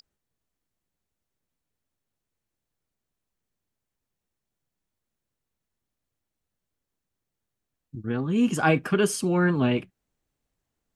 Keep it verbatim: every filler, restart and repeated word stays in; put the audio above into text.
Really? Because I could have sworn like